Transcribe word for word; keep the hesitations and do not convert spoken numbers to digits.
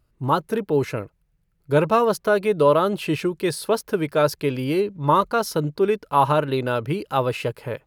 मातृपोषण गर्भावस्था के दौरान शिशु के स्वस्थ विकास के लिए माँ का संतुलित आहार लेना भी आवश्यक है।